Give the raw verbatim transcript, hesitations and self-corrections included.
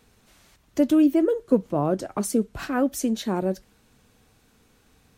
Dydw i ddim yn gwybod os yw pawb sy'n siarad